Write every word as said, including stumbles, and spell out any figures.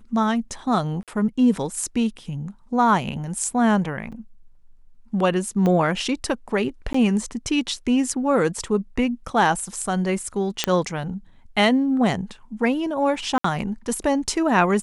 my tongue from evil speaking, lying, and slandering. What is more, she took great pains to teach these words to a big class of Sunday school children, and went, rain or shine, to spend two hours